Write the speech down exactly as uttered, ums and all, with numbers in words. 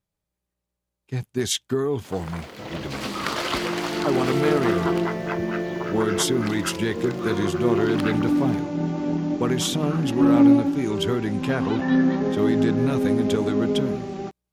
"Get this girl for me," he demanded. "I want to marry her." Word soon reached Jacob that his daughter had been defiled, but his sons were out in the fields herding cattle, so he did nothing until they returned.